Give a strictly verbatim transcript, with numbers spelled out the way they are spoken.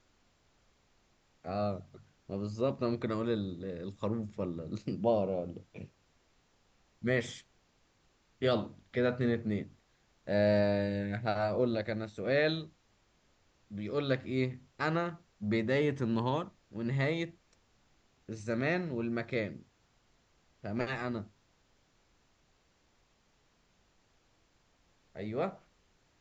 اه، ما بالظبط انا ممكن اقول ال- الخروف ولا البقرة ولا. ماشي. يلا كده اتنين اتنين. أه هقول لك انا السؤال. بيقول لك ايه: انا بداية النهار ونهاية الزمان والمكان، فما انا؟ ايوه.